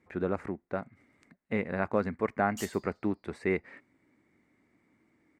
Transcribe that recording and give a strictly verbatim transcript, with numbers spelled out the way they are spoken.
più della frutta, e la cosa importante, soprattutto se